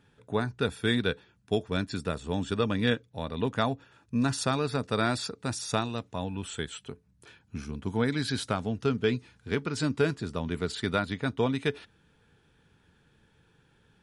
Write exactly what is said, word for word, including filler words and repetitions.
quarta-feira, pouco antes das onze da manhã, hora local, nas salas atrás da Sala Paulo sexto. Junto com eles estavam também representantes da Universidade Católica